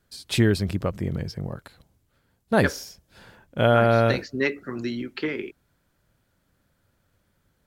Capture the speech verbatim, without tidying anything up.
Cheers and keep up the amazing work. Nice. Yep. Uh, nice. Thanks, Nick from the U K.